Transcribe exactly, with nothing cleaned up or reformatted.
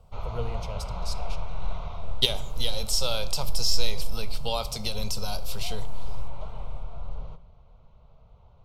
a really interesting discussion. Yeah, yeah, it's uh, tough to say. Like, we'll have to get into that for sure.